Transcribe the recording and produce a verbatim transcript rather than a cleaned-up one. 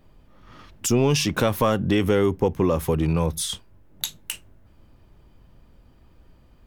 Tuwon shinkafa dey very popular for the north.